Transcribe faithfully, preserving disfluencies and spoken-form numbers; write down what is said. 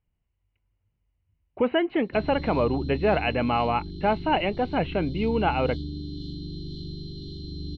Kusancin ƙasar Kamaru da jihar Adamawa ta sa ‘yan ƙasashen biyu na aure